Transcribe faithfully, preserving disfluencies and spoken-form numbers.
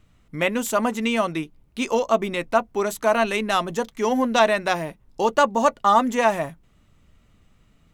ਮੈਨੂੰ ਸਮਝ ਨਹੀਂ ਆਉਂਦੀ ਕਿ ਉਹ ਅਭਿਨੇਤਾ ਪੁਰਸਕਾਰਾਂ ਲਈ ਨਾਮਜ਼ਦ ਕਿਉਂ ਹੁੰਦਾ ਰਹਿੰਦਾ ਹੈ। ਉਹ ਤਾਂ ਬਹੁਤ ਆਮ ਜਿਹਾ ਹੈ।